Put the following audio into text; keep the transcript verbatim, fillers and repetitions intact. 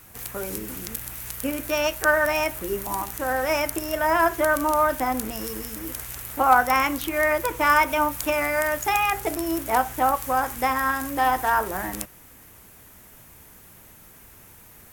free. To take her if he wants her, if he loves her more than me. For I'm sure that I don't care, Anthony does talk what done, but I learned